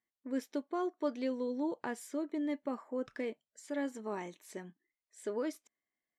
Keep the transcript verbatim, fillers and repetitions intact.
выступал подле Лулу особенной походкой с развальцем, свойственной